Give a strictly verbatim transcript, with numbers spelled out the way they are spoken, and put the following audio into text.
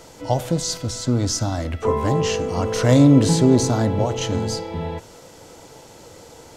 Office for Suicide Prevention. Our trained suicide watchers